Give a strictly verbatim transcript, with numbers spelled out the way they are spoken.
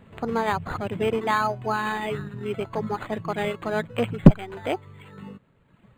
forma de absorber el agua y de cómo hacer correr el color es diferente.